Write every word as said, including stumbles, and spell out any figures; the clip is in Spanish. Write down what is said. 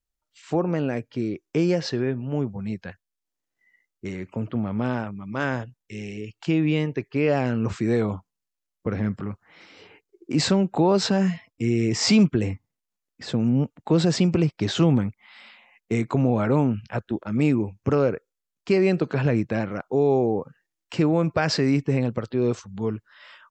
forma en la que ella se ve muy bonita. Eh, con tu mamá, mamá, eh, qué bien te quedan los fideos, por ejemplo. Y son cosas eh, simples, son cosas simples que suman. Eh, como varón, a tu amigo, brother, qué bien tocas la guitarra, o qué buen pase diste en el partido de fútbol,